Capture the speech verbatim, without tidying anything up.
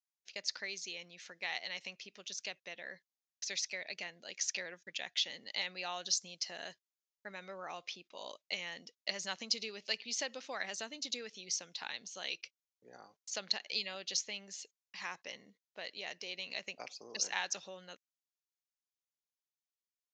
gets crazy and you forget, and I think people just get bitter 'cause they're scared again, like, scared of rejection, and we all just need to remember we're all people, and it has nothing to do with like you said before, it has nothing to do with you sometimes, like, Yeah. someti you know, just things happen, but, yeah, dating, I think, just Absolutely. adds a whole noth